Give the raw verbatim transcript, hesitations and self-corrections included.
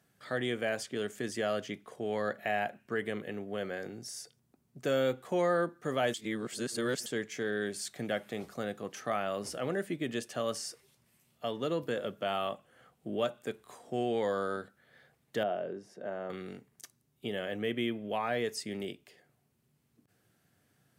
cardiovascular physiology core at Brigham and Women's. The core provides the researchers conducting clinical trials. I wonder if you could just tell us a little bit about what the core does, um, you know, and maybe why it's unique.